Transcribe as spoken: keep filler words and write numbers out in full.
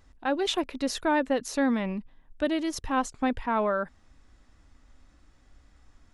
I wish I could describe that sermon, but it is past my power.